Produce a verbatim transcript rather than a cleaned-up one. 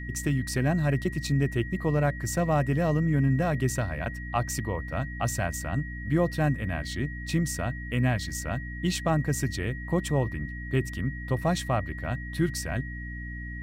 X'te yükselen hareket içinde teknik olarak kısa vadeli alım yönünde AGESA Hayat, Aksigorta, Aselsan, Biotrend Enerji, Çimsa, Enerjisa, İş Bankası C, Koç Holding, Petkim, Tofaş Fabrika, Türksel,